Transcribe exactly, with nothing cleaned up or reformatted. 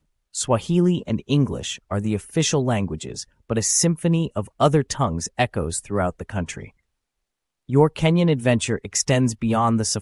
Swahili and English are the official languages, but a symphony of other tongues echoes throughout the country. Your Kenyan adventure extends beyond the safari.